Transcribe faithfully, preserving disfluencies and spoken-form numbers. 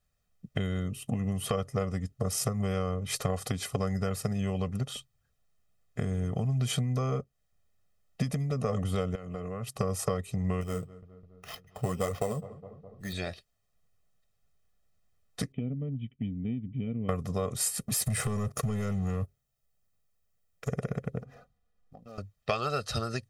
Ee, uygun saatlerde gitmezsen veya işte hafta içi falan gidersen iyi olabilir. Ee, onun dışında Didim'de daha güzel yerler var. Daha sakin böyle koylar falan. Güzel. Tık Germencik miydi? Neydi bir yer vardı da is- ismi şu an aklıma gelmiyor. Bana da tanıdık